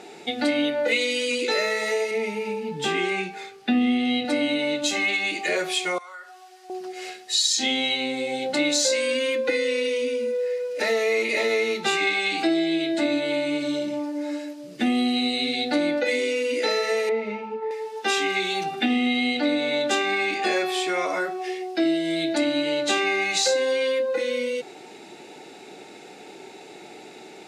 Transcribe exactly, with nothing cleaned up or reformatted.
D, B, A, G, B, D, G, F sharp, C, D, C, B, A, A, G, E, D, B, D, B, A, G, B, D, G, F sharp, E, D, G, C, B.